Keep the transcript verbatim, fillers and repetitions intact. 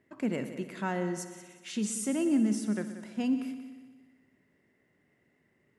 provocative because she's sitting in this sort of pink